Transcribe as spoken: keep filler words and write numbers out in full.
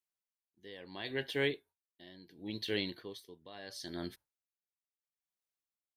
They are migratory and winter in coastal bayous and unfrequently in inland waters.